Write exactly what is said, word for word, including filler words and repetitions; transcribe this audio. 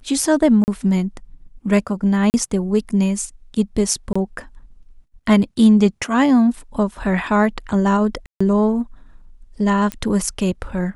She saw the movement, recognized the weakness it bespoke, and in the triumph of her heart allowed a low laugh to escape her.